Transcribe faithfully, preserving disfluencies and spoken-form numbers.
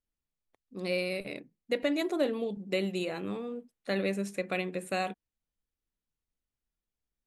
Eh, dependiendo del mood del día, ¿no? Tal vez este, para empezar.